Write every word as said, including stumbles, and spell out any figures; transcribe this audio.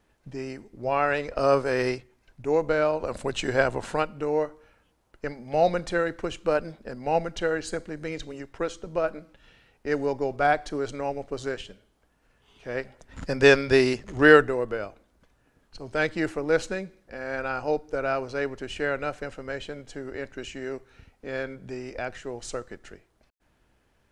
the wiring of a doorbell, of which you have a front door, a momentary push button, and momentary simply means when you push the button, it will go back to its normal position. Okay? And then the rear doorbell. So thank you for listening, and I hope that I was able to share enough information to interest you in the actual circuitry.